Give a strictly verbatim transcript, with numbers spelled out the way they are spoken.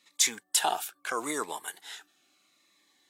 to tough career woman.